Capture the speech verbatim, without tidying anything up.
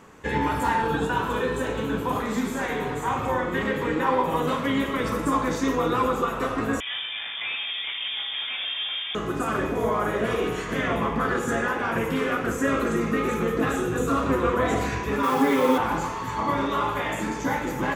My title is not for the taking, the fuck is you saying? I'm for a minute, but now I'm all over your face. I'm talking shit while I was locked up in the retarded for all that hate. Hell, my brother said I gotta get out the cell cause these niggas been passing this up in the race. It's not real life. I'm running a lot fast, this track is black.